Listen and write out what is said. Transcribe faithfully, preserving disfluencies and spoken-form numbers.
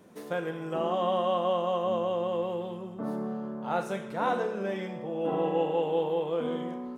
fell in love as a Galilean boy